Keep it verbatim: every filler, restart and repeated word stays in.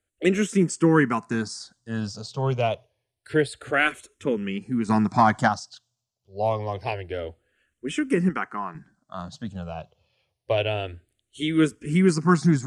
interesting story about this is a story that Chris Kraft told me, who was on the podcast a long, long time ago. We should get him back on, uh, speaking of that. But um, he was he was the person who's